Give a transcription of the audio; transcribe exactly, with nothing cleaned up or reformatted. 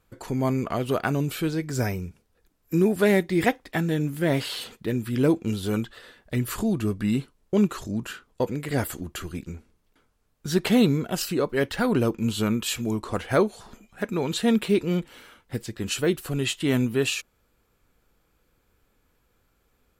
kann man also an und für sich sein. Nu wär direkt an den Weg, den wir laufen sind, ein Frau dabei, Unkrut, ob'n Graf uteriken. Se käm, als wir ob er Tau laufen sind, mol kort hauch, hätten uns hinkeken, hätt sich den Schweit von de Stirn wisch,